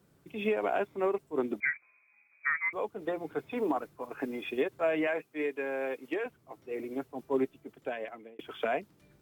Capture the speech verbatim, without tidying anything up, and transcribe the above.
Die ze hebben uitgenodigd voor een debat. We hebben ook een democratiemarkt georganiseerd, waar juist weer de jeugdafdelingen van politieke partijen aanwezig zijn.